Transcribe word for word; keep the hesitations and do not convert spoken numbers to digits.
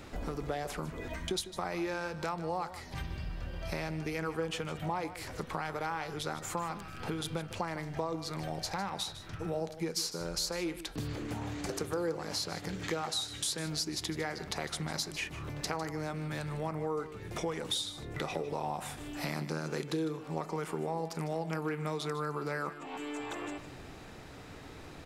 of the bathroom just by uh, dumb luck and the intervention of Mike, the private eye, who's out front, who's been planting bugs in Walt's house. Walt gets uh, saved at the very last second. Gus sends these two guys a text message telling them in one word, Poyos, to hold off. And uh, they do, luckily for Walt, and Walt never even knows they were ever there.